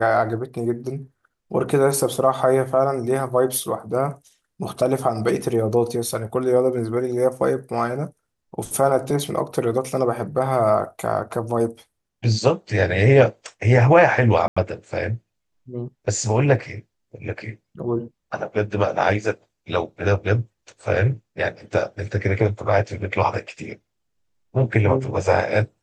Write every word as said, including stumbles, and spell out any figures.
عجبتني جدا. وغير كده لسه بصراحة هي فعلا ليها فايبس لوحدها مختلف عن بقية الرياضات. يس يعني كل رياضة بالنسبة لي ليها فايب معينة، وفعلا التنس من أكتر الرياضات اللي أنا بحبها ك... كفايب. بالظبط، يعني هي هي هوايه حلوه عامه، فاهم. مم. بس بقول لك ايه بقول لك ايه قول. انا بجد بقى، انا عايزك لو كده بجد، فاهم، يعني انت انت كده كده بتبقى قاعد في البيت لوحدك كتير. ممكن لما مم. تبقى زهقان